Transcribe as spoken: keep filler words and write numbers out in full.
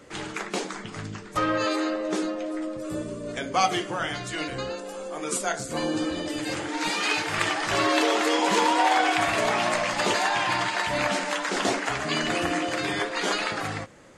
And Bobby Brown Junior on the saxophone.